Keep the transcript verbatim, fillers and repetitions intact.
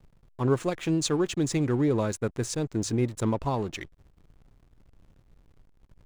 On reflection, Sir Richmond seemed to realize that this sentence needed some apology.